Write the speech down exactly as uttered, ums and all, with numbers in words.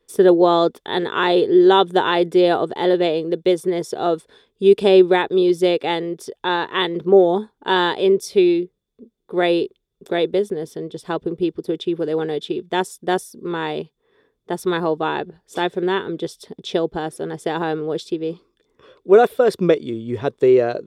to the world. And I love the idea of elevating the business of U K rap music and uh, and more uh, into great great business and just helping people to achieve what they want to achieve. That's that's my that's my whole vibe. Aside from that, I'm just a chill person. I sit at home and watch T V. When I first met you, you had the uh,